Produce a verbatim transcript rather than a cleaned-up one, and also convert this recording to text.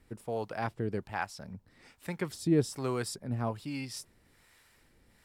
fold after their passing. Think of C S Lewis and how he's